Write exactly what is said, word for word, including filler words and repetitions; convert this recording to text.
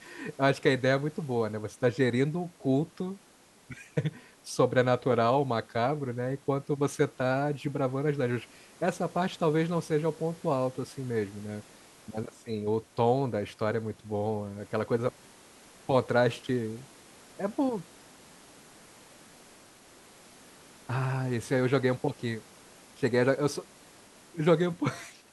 Eu acho que a ideia é muito boa, né, você tá gerindo um culto sobrenatural, macabro, né, enquanto você tá desbravando as dungeons. Essa parte talvez não seja o ponto alto, assim mesmo, né, mas assim, o tom da história é muito bom, aquela coisa, contraste é bom. Ah, esse aí eu joguei um pouquinho. Cheguei a jo eu só eu joguei um po